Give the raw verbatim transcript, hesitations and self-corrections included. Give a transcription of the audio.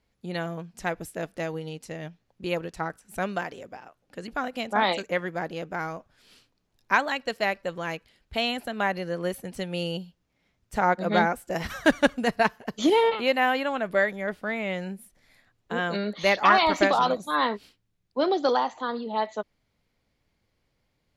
you know, type of stuff that we need to be able to talk to somebody about. Because you probably can't talk right. to everybody about. I like the fact of like paying somebody to listen to me talk mm-hmm. about stuff that I, yeah. you know, you don't want to burden your friends um, that aren't I ask professionals. People all the time, when was the last time you had some